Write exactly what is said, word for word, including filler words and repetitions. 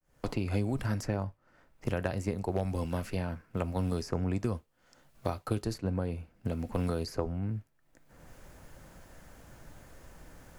Thì Haywood Hansel thì là đại diện của Bomber Mafia, là một con người sống lý tưởng, và Curtis LeMay là một con người sống